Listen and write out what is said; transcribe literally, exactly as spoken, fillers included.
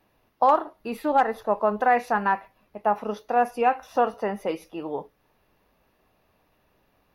Hor, izugarrizko kontraesanak eta frustrazioak sortzen zaizkigu.